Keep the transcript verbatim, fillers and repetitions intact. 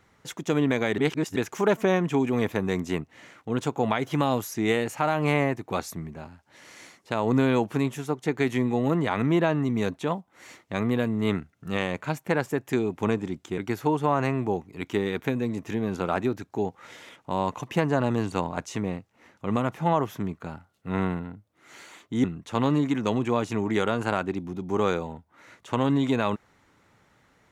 십구 점 일 메가헤르츠 쿨 에프엠 조우종의 팬댕진. 오늘 첫 곡 마이티 마우스의 사랑해 듣고 왔습니다. 자, 오늘 오프닝 출석 체크의 주인공은 양미란 님이었죠? 양미란 님, 예, 카스테라 세트 보내드릴게요. 이렇게 소소한 행복, 이렇게 에프엠 댕진 들으면서 라디오 듣고, 어, 커피 한잔 하면서 아침에 얼마나 평화롭습니까? 음. 이 전원일기를 너무 좋아하시는 우리 열한 살 아들이 물어요. 전원일기에 나오는